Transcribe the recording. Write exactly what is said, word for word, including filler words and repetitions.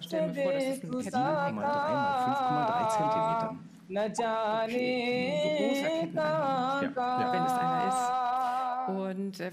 Stell dir vor, das ist ein Pad drei mal drei mal fünf Komma drei Zentimeter. Okay. So großer Kettenhemd. Ja. Ja. Wenn es einer ist. Und äh,